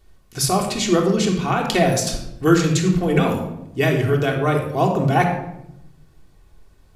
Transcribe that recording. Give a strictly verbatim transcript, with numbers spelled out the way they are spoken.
The Soft Tissue Revolution podcast, version two point oh. Yeah, you heard that right. Welcome back.